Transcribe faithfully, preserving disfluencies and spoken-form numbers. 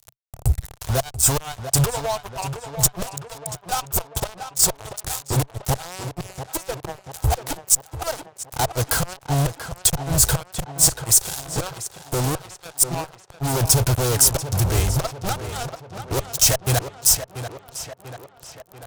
That's right. To go along with all the at the current cartoons, cartoons, the smart you would typically expect to be. Let's check it out. Check it out. Check it out. Check it out.